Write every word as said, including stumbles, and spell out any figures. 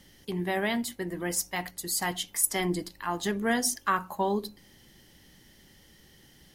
Invariants with respect to such extended algebras are called